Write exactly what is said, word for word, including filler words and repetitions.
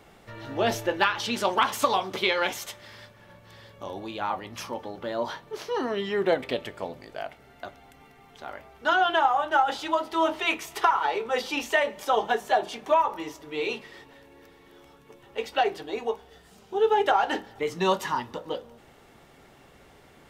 Worse than that, she's a Rassilon purist. Oh, we are in trouble, Bill. You don't get to call me that. Uh, sorry. No, no, no, no. She wants to a fixed time. She said so herself. She promised me. Explain to me. What, what have I done? There's no time, but look.